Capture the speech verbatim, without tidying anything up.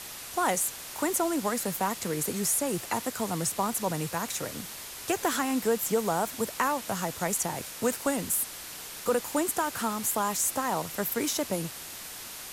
Plus, Quince only works with factories that use safe, ethical, and responsible manufacturing. Get the high-end goods you'll love without the high price tag with Quince. Go to quince dot com slash style for free shipping